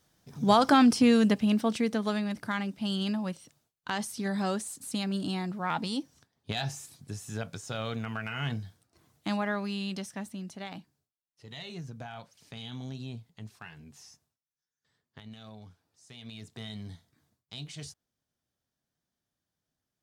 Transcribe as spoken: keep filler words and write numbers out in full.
Welcome to The Painful Truth of Living with Chronic Pain with us, your hosts, Sammy and Robbie. Yes, this is episode number nine. And what are we discussing today? Today is about family and friends. I know Sammy has been anxious